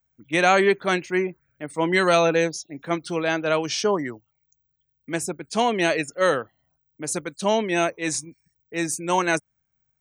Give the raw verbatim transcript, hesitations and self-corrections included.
Get out of your country and from your relatives and come to a land that I will show you. Mesopotamia is Ur. Mesopotamia is, is known as